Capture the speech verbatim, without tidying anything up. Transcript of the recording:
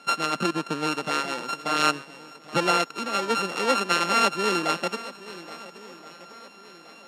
Now people can read about it, it's fine. But like, you know, it wasn't, it wasn't that hard really, like I just